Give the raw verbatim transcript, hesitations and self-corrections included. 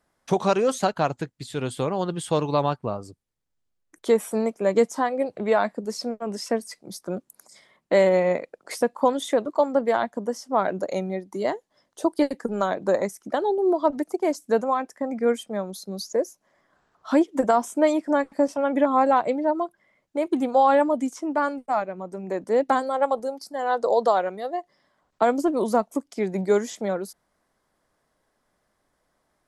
çok arıyorsak artık bir süre sonra onu bir sorgulamak lazım. Kesinlikle. Geçen gün bir arkadaşımla dışarı çıkmıştım. Ee, işte konuşuyorduk. Onun da bir arkadaşı vardı, Emir diye. Çok yakınlardı eskiden. Onun muhabbeti geçti. Dedim artık hani görüşmüyor musunuz siz? Hayır dedi. Aslında en yakın arkadaşlarımdan biri hala Emir ama ne bileyim o aramadığı için ben de aramadım dedi. Ben aramadığım için herhalde o da aramıyor ve aramıza bir uzaklık girdi. Görüşmüyoruz.